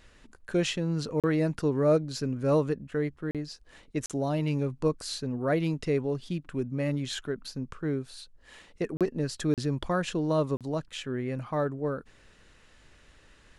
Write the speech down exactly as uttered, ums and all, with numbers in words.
cushions, oriental rugs, and velvet draperies, its lining of books and writing table heaped with manuscripts and proofs. It witnessed to his impartial love of luxury and hard work.